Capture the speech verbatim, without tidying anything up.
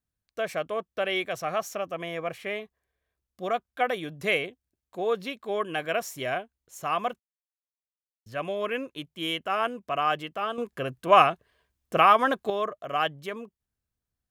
सप्तशतोत्तरैकसहस्रतमे वर्षे पुरक्कड्युद्धे कोझिकोड्नगरस्य सामर्थ्यं जमोरिन् इत्येतान् पराजितान् कृत्वा त्रावणकोर् राज्यं